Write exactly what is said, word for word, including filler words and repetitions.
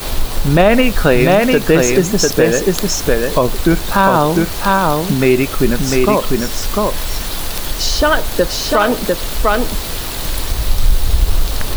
Many claim Many that, this, is the that this is the spirit of Urpal, Urpal, Mary Queen of Mary Scots. Queen of Scots. Shut the front, the front.